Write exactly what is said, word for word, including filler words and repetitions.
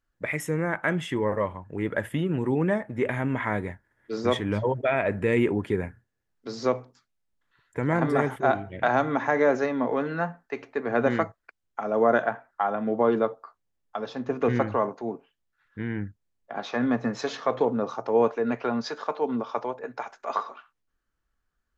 بحس ان انا امشي وراها ويبقى في مرونة، دي اهم حاجة. مش اللي بالظبط. هو بقى اتضايق وكده. بالظبط. تمام أهم زي الفل أ- يعني. أهم حاجة زي ما قلنا تكتب امم. هدفك على ورقة على موبايلك علشان تفضل فاكره امم. على طول، امم. عشان ما تنساش خطوة من الخطوات، لأنك لو نسيت خطوة من الخطوات أنت هتتأخر.